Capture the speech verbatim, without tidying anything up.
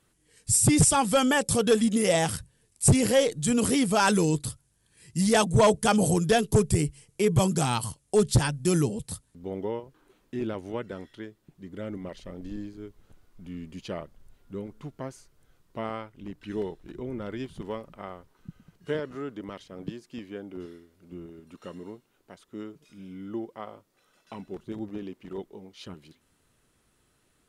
six cent vingt mètres de linéaire tirés d'une rive à l'autre. Yagua au Cameroun d'un côté et Bangar au Tchad de l'autre. Bongo est la voie d'entrée des grandes marchandises du, du Tchad. Donc tout passe par les pirogues. Et on arrive souvent à perdre des marchandises qui viennent de, de, du Cameroun parce que l'eau a emporté ou bien les pirogues ont chaviré.